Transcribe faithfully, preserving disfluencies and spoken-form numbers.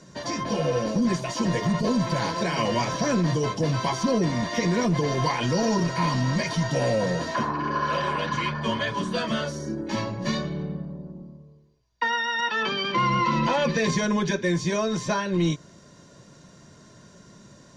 Una estación de Grupo Ultra, trabajando con pasión, generando valor a México. El ranchito me gusta más. Atención, mucha atención, San Miguel.